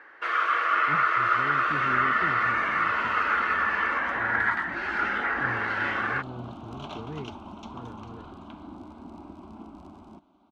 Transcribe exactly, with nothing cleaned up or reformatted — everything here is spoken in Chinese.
这是一个动态的游戏，嗯，嗯，可能国内发展发展。